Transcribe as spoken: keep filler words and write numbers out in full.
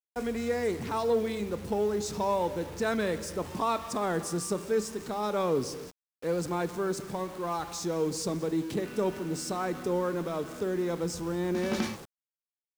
seventy-eight, Halloween, the Polish Hall, the Demics, the Pop-Tarts, the Sophisticados. It was my first punk rock show. Somebody kicked open the side door and about thirty of us ran in.